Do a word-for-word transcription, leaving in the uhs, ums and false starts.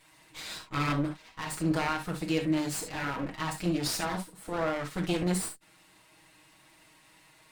Um, asking God for forgiveness, um, asking yourself for forgiveness.